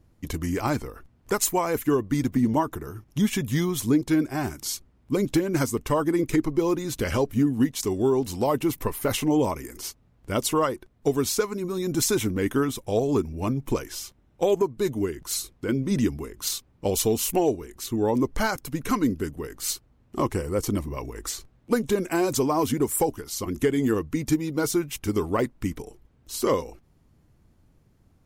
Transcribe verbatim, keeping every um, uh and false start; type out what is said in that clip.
to be either. That's why if you're a B two B marketer, you should use LinkedIn Ads. LinkedIn has the targeting capabilities to help you reach the world's largest professional audience. That's right, over seventy million decision makers all in one place. All the big wigs, then medium wigs, also small wigs who are on the path to becoming big wigs. Okay, that's enough about wigs. LinkedIn Ads allows you to focus on getting your B two B message to the right people. So,